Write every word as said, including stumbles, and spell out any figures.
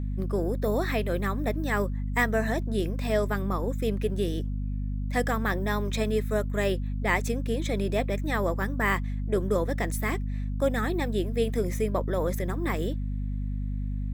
cũ tố hay nổi nóng đánh nhau, Amber Heard diễn theo văn mẫu phim kinh dị. Thời còn mặn nồng, Jennifer Grey đã chứng kiến Johnny Depp đánh nhau ở quán bar, đụng độ với cảnh sát. Cô nói nam diễn viên thường xuyên bộc lộ sự nóng nảy.